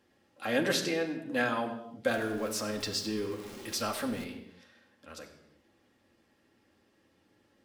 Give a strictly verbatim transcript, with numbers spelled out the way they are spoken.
I understand now better what scientists do. It's not for me. And I was like,